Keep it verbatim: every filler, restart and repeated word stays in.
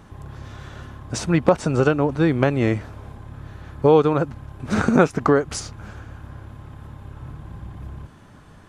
There's so many buttons, I don't know what to do. Menu. Oh, don't let... That's the grips.